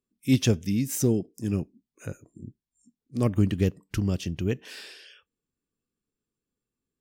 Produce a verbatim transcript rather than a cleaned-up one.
each of these. So, you know, uh, not going to get too much into it.